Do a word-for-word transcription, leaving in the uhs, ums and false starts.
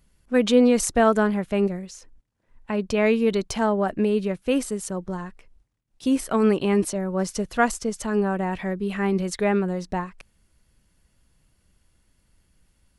Virginia spelled on her fingers. I dare you to tell what made your faces so black. Keith's only answer was to thrust his tongue out at her behind his grandmother's back.